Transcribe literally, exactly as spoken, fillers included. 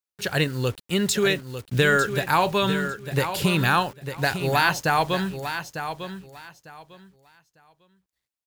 I didn't look into it. Look Their into the it. album Their, the that album came out, that, that last out, album, that last album, last album, last album.